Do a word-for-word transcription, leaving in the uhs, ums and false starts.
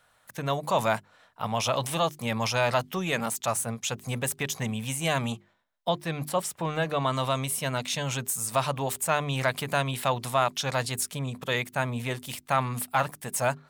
Fakty naukowe, a może odwrotnie, może ratuje nas czasem przed niebezpiecznymi wizjami. O tym, co wspólnego ma nowa misja na Księżyc z wahadłowcami, rakietami V dwa czy radzieckimi projektami wielkich tam w Arktyce,